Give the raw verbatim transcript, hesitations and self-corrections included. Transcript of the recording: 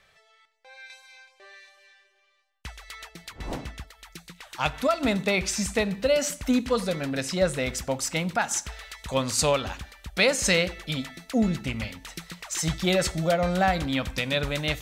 Actualmente existen tres tipos de membresías de Xbox Game Pass: consola, P C y Ultimate. Si quieres jugar online y obtener beneficios